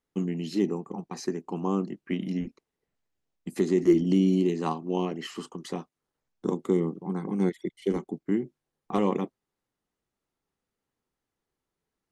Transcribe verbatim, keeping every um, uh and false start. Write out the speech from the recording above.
menuisier, donc on passait des commandes et puis il, il faisait des lits, des armoires, des choses comme ça. Donc euh, on a, on a effectué la coupure. Alors la